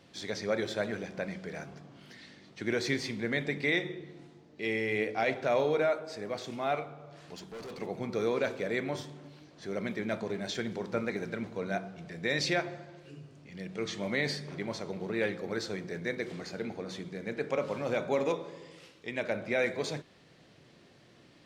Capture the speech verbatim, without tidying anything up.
Yo sé que hace varios años la están esperando. Yo quiero decir simplemente que eh, a esta obra se le va a sumar, por supuesto, otro conjunto de obras que haremos, seguramente una coordinación importante que tendremos con la Intendencia. En el próximo mes iremos a concurrir al Congreso de Intendentes, conversaremos con los intendentes para ponernos de acuerdo en una cantidad de cosas.